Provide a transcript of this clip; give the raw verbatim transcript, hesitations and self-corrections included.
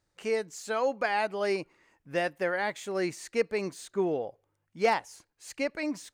kids so badly that they're actually skipping school. Yes, skipping school.